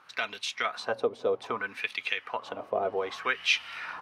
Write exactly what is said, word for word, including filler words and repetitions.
standard Strat setup, so two hundred fifty K pots and a five way switch.